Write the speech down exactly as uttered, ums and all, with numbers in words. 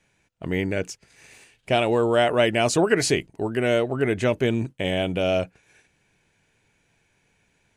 I mean, that's kind of where we're at right now. So we're going to see. We're going to we're going to jump in and uh,